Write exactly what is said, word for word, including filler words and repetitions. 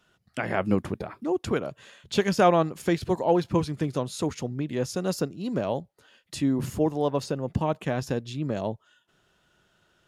I have no Twitter. No Twitter. Check us out on Facebook. Always posting things on social media. Send us an email to for the love of cinema podcast at gmail